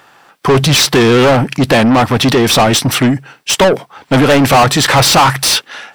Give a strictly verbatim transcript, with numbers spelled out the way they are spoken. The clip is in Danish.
på de steder i Danmark, hvor de der F seksten fly står, når vi rent faktisk har sagt,